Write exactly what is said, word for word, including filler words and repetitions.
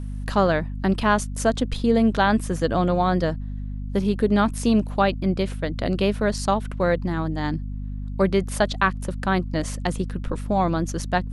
colour and cast such appealing glances at Onawandah that he could not seem quite indifferent, and gave her a soft word now and then, or did such acts of kindness as he could perform unsuspected.